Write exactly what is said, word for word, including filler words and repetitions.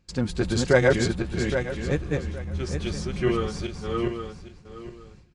Systems to distract you. Just, just secure.